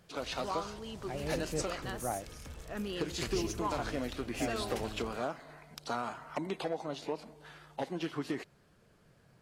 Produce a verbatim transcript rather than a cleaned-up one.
strongly believe this witness. I mean, so... За хамгийн томоохон ажил бол олон жил хүлээх